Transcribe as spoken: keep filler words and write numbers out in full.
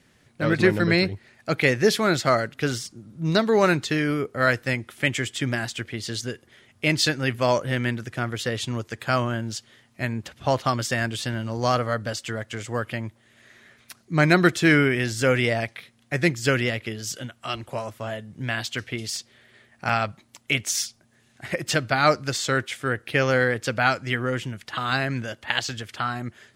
Number two for number me? Three. Okay, this one is hard because number one and two are, I think, Fincher's two masterpieces that instantly vault him into the conversation with the Coens and Paul Thomas Anderson and a lot of our best directors working. My number two is Zodiac. I think Zodiac is an unqualified masterpiece. Uh, it's it's about the search for a killer. It's about the erosion of time, the passage of time